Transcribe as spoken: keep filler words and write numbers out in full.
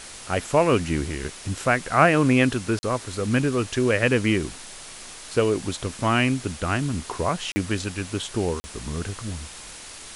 I followed you here. In fact, I only entered this office a minute or two ahead of you. So it was to find the diamond cross you visited the store of the murdered woman.